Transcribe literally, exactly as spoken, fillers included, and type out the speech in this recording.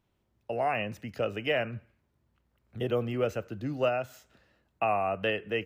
alliance because, again, NATO and the U S have to do less. Uh, they, they